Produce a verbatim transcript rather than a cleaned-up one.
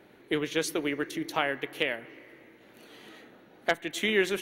It was just that we were too tired to care. After two years of